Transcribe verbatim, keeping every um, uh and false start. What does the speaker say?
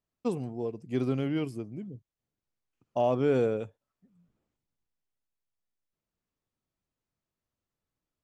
mu bu arada? Geri dönebiliyoruz dedin değil mi? Abi